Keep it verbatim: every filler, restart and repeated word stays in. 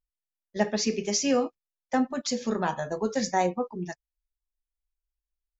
La precipitació tant pot ser formada de gotes d'aigua com de calç.